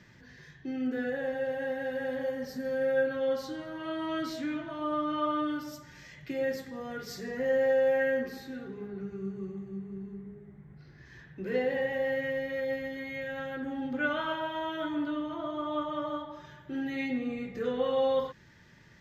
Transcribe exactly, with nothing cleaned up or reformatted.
desde los rayos que esparcen su luz, ve alumbrando, niñito.